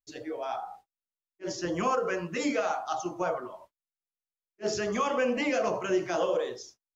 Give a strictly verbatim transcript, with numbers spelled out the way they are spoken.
dice Jehová. Que el Señor bendiga a su pueblo. Que el Señor bendiga a los predicadores.